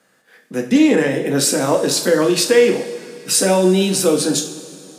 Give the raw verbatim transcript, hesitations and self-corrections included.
The D N A in a cell is fairly stable. The cell needs those